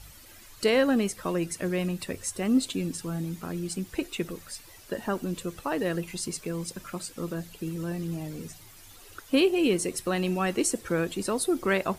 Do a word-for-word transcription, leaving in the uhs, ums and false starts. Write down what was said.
Dale and his colleagues are aiming to extend students' learning by using picture books that help them to apply their literacy skills across other key learning areas. Here he is explaining why this approach is also a great opportunity